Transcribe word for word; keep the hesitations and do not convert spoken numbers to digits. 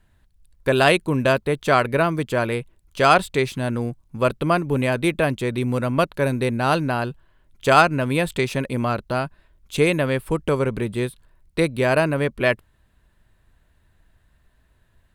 ਕਲਾਈਕੁੰਡਾ ਤੇ ਝਾੜਗ੍ਰਾਮ ਵਿਚਾਲੇ ਚਾਰ ਸਟੇਸ਼ਨਾਂ ਨੂੰ ਵਰਤਮਾਨ ਬੁਨਿਆਦੀ ਢਾਂਚੇ ਦੀ ਮੁਰੰਮਤ ਕਰਨ ਦੇ ਨਾਲ ਨਾਲ ਚਾਰ ਨਵੀਆਂ ਸਟੇਸ਼ਨ ਇਮਾਰਤਾਂ, ਛੇ ਨਵੇਂ ਫੁੱਟਓਵਰ ਬ੍ਰਿਜਸ ਤੇ ਗਿਆਰਾਂ ਨਵੇਂ ਪਲੇਟਫਾਰਮ